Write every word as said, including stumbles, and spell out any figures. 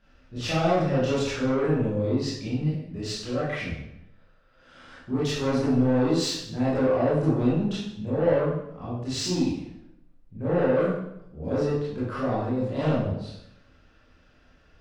The child had just heard a noise in this direction, which was the noise neither of the wind nor of the sea, nor was it the cry of animals.